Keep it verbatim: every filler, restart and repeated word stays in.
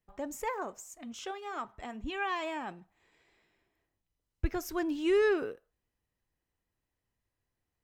themselves and showing up, and here I am. Because when you